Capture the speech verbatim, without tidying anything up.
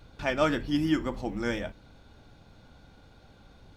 ใครนอกจากพี่ที่อยู่กับผมเลยอ่ะ